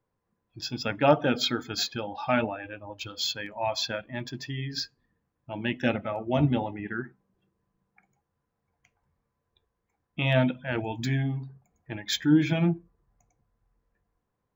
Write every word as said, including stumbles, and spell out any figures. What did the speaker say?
And since I've got that surface still highlighted, I'll just say offset entities. I'll make that about one millimeter. And I will do an extrusion